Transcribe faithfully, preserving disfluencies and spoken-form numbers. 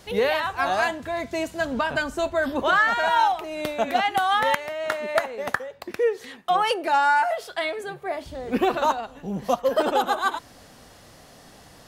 Yes, ang uh, Ann Curtis ng Batang Super Booster. Wow! Ganon? Yay! Oh my gosh! I'm so pressured. Wow!